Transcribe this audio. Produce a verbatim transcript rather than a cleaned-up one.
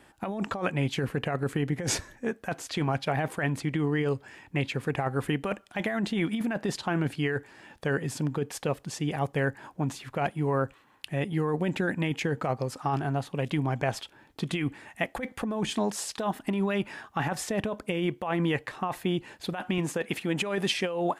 I won't call it nature photography because it, that's too much. I have friends who do real nature photography, but I guarantee you, even at this time of year, there is some good stuff to see out there once you've got your uh, your winter nature goggles on, and that's what I do my best to do. Uh, quick promotional stuff anyway. I have set up a Buy Me a Coffee, so that means that if you enjoy the show